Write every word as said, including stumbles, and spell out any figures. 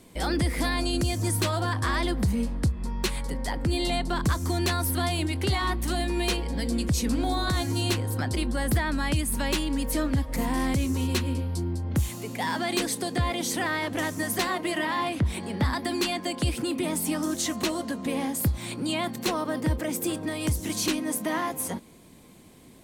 В твоем дыхании нет ни слова о любви. Ты так нелепо окунал своими клятвами, но ни к чему они. Смотри в глаза мои своими темно-карими. Ты говорил, что даришь рай, обратно забирай. Не надо мне таких небес, я лучше буду без. Нет повода простить, но есть причина сдаться.